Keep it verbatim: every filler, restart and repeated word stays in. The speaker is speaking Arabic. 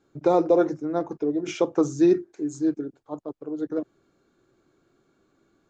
انتهى لدرجة إن أنا كنت باجيب الشطة الزيت، الزيت اللي بتتحط على الترابيزة كده